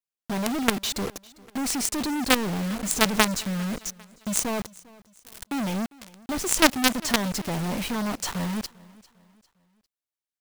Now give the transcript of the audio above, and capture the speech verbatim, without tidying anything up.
When they had reached it, Lucy stood in the doorway instead of entering it, and said, "Annie, let us take another turn together if you are not tired."